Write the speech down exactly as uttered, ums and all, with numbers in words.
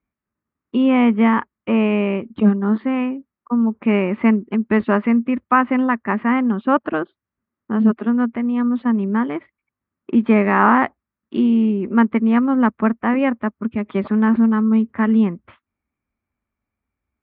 Y ella, eh, yo no sé, como que se em- empezó a sentir paz en la casa de nosotros. Nosotros no teníamos animales y llegaba y manteníamos la puerta abierta porque aquí es una zona muy caliente.